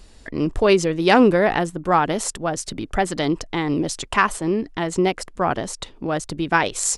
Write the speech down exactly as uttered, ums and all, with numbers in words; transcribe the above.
Poyser the Younger, as the broadest, was to be president, and Mister Casson, as next broadest, was to be vice.